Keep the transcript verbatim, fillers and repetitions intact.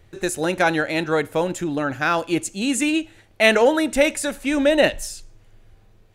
this link on your Android phone to learn how. It's easy and only takes a few minutes.